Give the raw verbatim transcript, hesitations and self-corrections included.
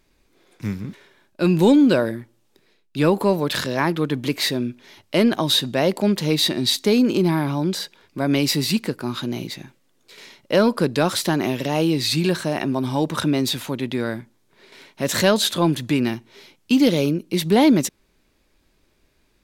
Mm-hmm. Een wonder. Yoko wordt geraakt door de bliksem en als ze bijkomt heeft ze een steen in haar hand waarmee ze zieken kan genezen. Elke dag staan er rijen zielige en wanhopige mensen voor de deur. Het geld stroomt binnen. Iedereen is blij met